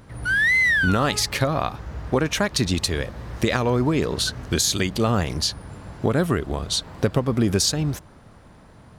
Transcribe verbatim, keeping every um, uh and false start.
Nice car. What attracted you to it? The alloy wheels? The sleek lines? Whatever it was, they're probably the same th-